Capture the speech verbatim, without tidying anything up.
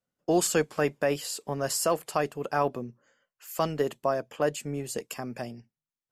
also play bass on their self-titled album, funded by a Pledge Music campaign.